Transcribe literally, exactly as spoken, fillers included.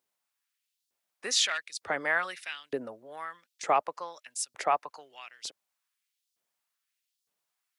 This shark is primarily found in the warm, tropical, and subtropical waters.